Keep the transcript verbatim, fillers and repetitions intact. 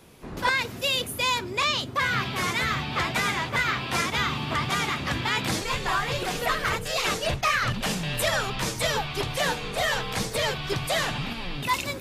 five, six, seven, eight. 받아라 받아라 받아라 받아라 안 받으면 너를 용서하지 않겠다. 쭉쭉쭉쭉쭉쭉쭉